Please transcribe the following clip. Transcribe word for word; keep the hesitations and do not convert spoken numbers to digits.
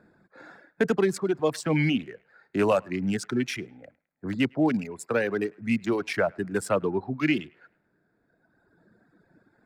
Это происходит во всем мире, и Латвия не исключение. В Японии устраивали видеочаты для садовых угрей.